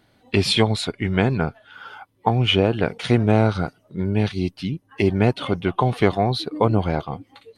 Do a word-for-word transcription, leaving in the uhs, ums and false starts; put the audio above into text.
et sciences humaines, Angèle Kremer-Merietti est maître de conférences honoraire.